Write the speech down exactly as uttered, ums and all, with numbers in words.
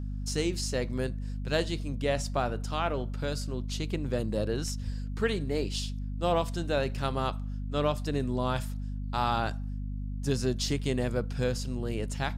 Save segment, but as you can guess by the title, Personal Chicken Vendettas, pretty niche. Not often do they come up, not often in life uh, does a chicken ever personally attack